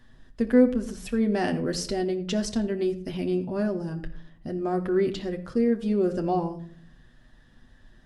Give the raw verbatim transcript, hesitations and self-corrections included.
The group of the three men were standing just underneath the hanging oil lamp, and Marguerite had a clear view of them all.